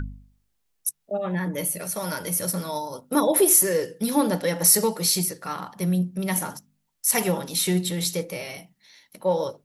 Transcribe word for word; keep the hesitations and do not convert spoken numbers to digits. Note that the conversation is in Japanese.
そうなんですよ。そうなんですよ。その、まあ、オフィス、日本だとやっぱすごく静かで、み、皆さん作業に集中してて、でこ